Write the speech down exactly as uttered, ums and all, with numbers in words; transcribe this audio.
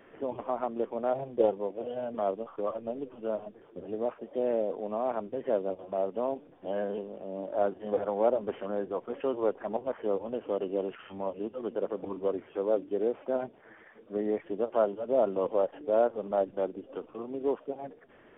که اونها حمله کنن در واقع مردم خیال نمی‌کنن، ولی وقتی که اونها حمله کردن مردم از این ور اون ور هم بهشون اضافه شد و تمام خیابان کارگر شمالی رو به طرف بولوار کشاورز گرفتن و یک صدا فریاد الله اکبر و مرگ بر دیکتاتور میگفتن